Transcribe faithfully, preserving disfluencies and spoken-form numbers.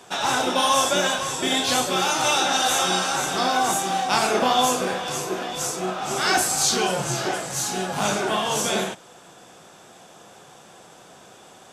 ارباب بی‌کفن ارباب مست شو ارباب